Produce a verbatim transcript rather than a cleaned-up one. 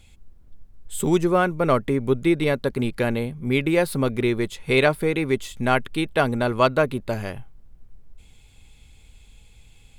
ਸੂਝਵਾਨ ਬਨਾਉਟੀ ਬੁੱਧੀ ਦੀਆਂ ਤਕਨੀਕਾਂ ਨੇ ਮੀਡੀਆ ਸਮੱਗਰੀ ਵਿੱਚ ਹੇਰਾਫੇਰੀ ਵਿੱਚ ਨਾਟਕੀ ਢੰਗ ਨਾਲ ਵਾਧਾ ਕੀਤਾ ਹੈ।